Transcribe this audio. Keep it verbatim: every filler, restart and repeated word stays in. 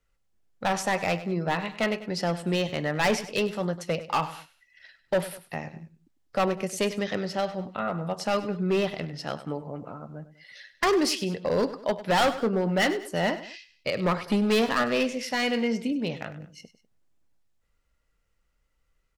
Waar sta ik eigenlijk nu? Waar herken ik mezelf meer in? En wijs ik een van de twee af? Of uh, kan ik het steeds meer in mezelf omarmen? Wat zou ik nog meer in mezelf mogen omarmen? En misschien ook, op welke momenten mag die meer aanwezig zijn en is die meer aanwezig?